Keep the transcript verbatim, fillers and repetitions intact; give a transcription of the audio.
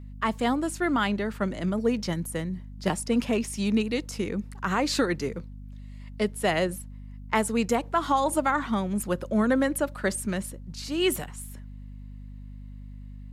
I found this reminder from Emily Jensen, just in case you need it too. I sure do. It says, as we deck the halls of our homes with ornaments of Christmas, Jesus